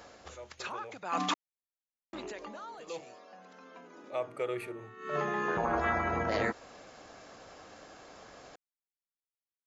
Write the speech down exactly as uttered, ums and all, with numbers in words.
Talk about technology. आप करो शुरू।